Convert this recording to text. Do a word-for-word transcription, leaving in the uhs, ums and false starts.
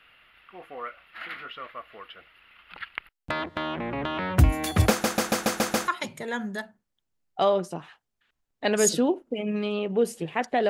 Go for it. Give yourself a fortune. صح الكلام ده. اه صح. انا بشوف ان بصي حتى لو